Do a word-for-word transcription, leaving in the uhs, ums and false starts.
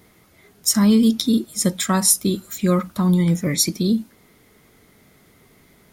Zylicki is a trustee of Yorktown University.